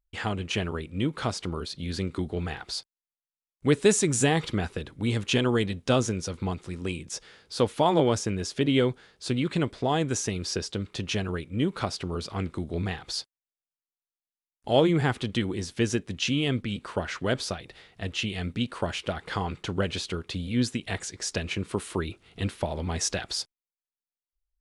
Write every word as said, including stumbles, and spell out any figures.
how to generate new customers using Google Maps. With this exact method, we have generated dozens of monthly leads, so follow us in this video so you can apply the same system to generate new customers on Google Maps. All you have to do is visit the G M B Crush website at G M B crush dot com to register to use the X extension for free and follow my steps.